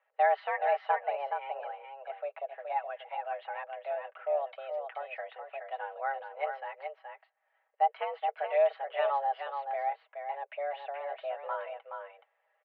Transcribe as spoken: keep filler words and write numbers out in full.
There is certainly something in angling. If we could forget which anglers are apt to do the cruelties and tortures inflicted on worms and insects, that tends to produce a gentleness of spirit and a pure serenity of mind.